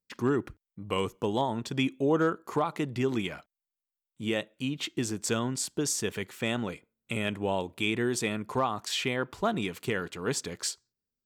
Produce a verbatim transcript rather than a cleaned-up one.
group. Both belong to the order Crocodilia, yet each is its own specific family. And while gators and crocs share plenty of characteristics,